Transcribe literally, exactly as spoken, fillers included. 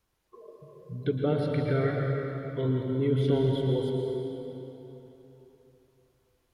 The bass guitar on new songs was